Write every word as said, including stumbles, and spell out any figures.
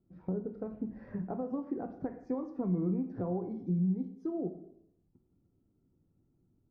Fall betrachten, aber so viel Abstraktionsvermögen traue ich ihnen nicht zu.